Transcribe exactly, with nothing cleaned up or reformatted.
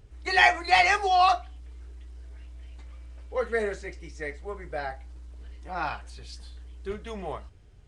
You never let him walk. Fourth Radio sixty-six. We'll be back. Ah, it's just do do more.